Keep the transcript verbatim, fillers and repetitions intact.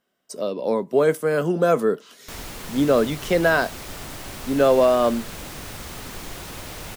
uh, or a boyfriend, whomever, you know, you cannot, you know, um,